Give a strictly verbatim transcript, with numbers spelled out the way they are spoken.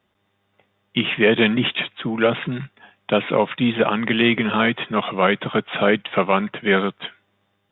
Ich werde nicht zulassen, dass auf diese Angelegenheit noch weitere Zeit verwandt wird.